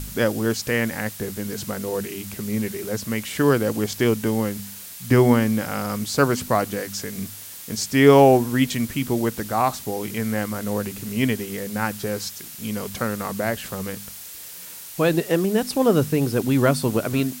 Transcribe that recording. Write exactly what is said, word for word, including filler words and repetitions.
that we're staying active in this minority community. Let's make sure that we're still doing doing um, service projects and, and still reaching people with the gospel in that minority community and not just, you know, turning our backs from it. Well, I mean, that's one of the things that we wrestled with. I mean,